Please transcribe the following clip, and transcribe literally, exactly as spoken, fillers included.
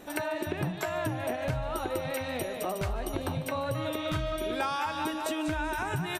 भवानी मोरी लाल चुनर